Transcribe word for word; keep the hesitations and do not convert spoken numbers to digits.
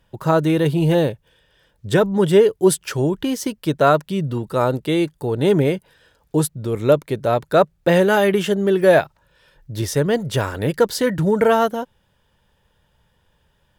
धोखा दे रही हैं जब मुझे उस छोटी सी किताब की दूकान के एक कोने में उस दुर्लभ किताब का पहला एडिशन मिल गया जिसे मैं जाने कब से ढूंढ रहा था।